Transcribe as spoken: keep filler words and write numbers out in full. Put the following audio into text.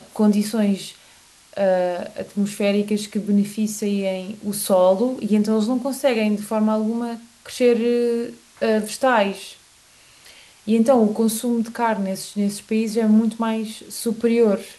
condições uh, atmosféricas que beneficiem o solo e então eles não conseguem de forma alguma crescer uh, vegetais. E então o consumo de carne nesses, nesses países é muito mais superior